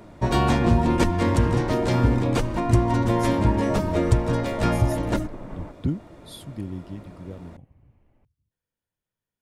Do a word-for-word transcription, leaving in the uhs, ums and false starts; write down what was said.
Deux sous-délégués du gouvernement.